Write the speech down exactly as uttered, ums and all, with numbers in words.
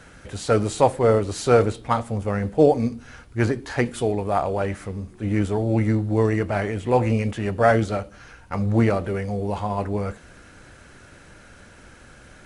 So the software as a service platform is very important because it takes all of that away from the user. All you worry about is logging into your browser, and we are doing all the hard work.